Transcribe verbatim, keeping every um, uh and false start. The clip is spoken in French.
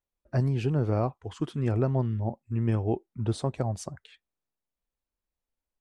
Annie Genevard pour soutenir l'amendement numéro deux cent quarante-cinq.